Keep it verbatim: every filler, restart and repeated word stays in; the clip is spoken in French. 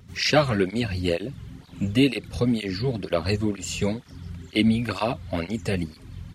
Charles Myriel, dès les premiers jours de la Révolution, émigra en Italie.